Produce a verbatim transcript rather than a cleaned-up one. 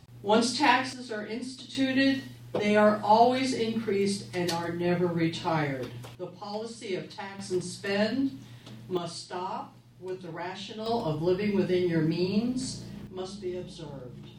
Once taxes are instituted, they are always increased and are never retired. The policy of tax and spend must stop, with the rationale of living within your means must be observed.